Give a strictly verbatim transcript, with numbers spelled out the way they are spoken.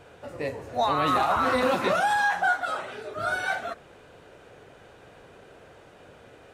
네. 와. 야무지게.